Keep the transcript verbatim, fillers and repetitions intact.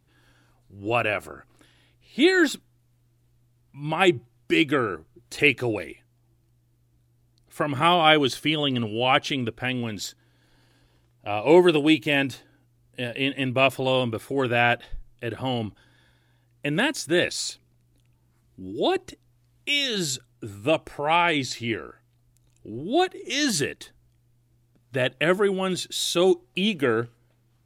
Whatever. Here's my bigger takeaway from how I was feeling and watching the Penguins uh, over the weekend in, in Buffalo and before that at home. And that's this. What is the prize here? What is it that everyone's so eager